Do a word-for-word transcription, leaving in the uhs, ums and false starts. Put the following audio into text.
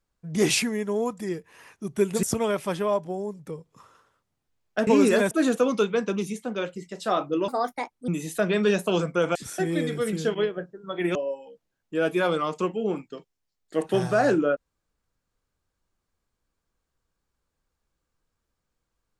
dieci minuti, tutto il Sì, nessuno che faceva punto. e Poi poi, se e ne... poi a un certo punto ovviamente lui si stanca perché schiacciava lo forte, quindi si stanca, invece stavo sempre fermo. Sì, e quindi poi sì. vincevo io perché magari io gliela tiravo in un altro punto. Troppo eh. bello.